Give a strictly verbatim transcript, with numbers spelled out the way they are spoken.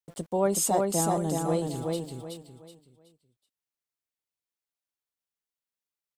The boy the sat boy down, sat and, down waited. and waited.